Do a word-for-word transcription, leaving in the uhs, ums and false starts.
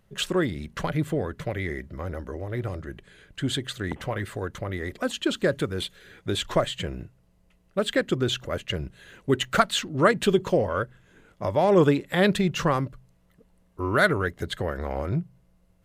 six three, two four two eight, my number, one eight hundred, two six three, two four two eight. Let's just get to this, this question. Let's get to this question, which cuts right to the core of all of the anti-Trump rhetoric that's going on.